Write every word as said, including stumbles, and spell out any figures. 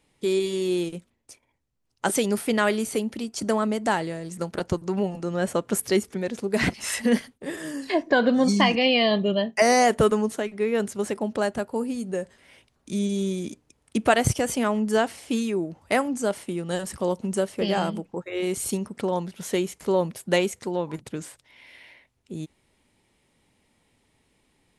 E, assim, no final eles sempre te dão a medalha. Eles dão pra todo mundo, não é só pros três primeiros lugares. Todo mundo sai E ganhando, né? é, todo mundo sai ganhando se você completa a corrida. E, e parece que, assim, é um desafio. É um desafio, né? Você coloca um desafio ali, ah, vou Sim. correr cinco quilômetros, seis quilômetros, dez quilômetros.